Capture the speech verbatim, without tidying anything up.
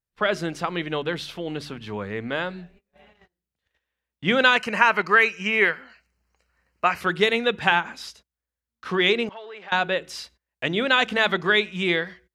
presence, how many of you know there's fullness of joy? Amen? You and I can have a great year by forgetting the past, creating holy habits, and you and I can have a great year